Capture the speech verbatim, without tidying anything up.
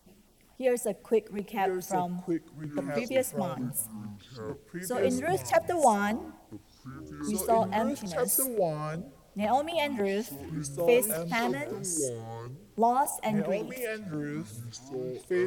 Here's a quick recap Here's from quick recap the previous months. The so in Ruth chapter one, we so saw emptiness. One, Naomi and Ruth faced famine, loss, and grief.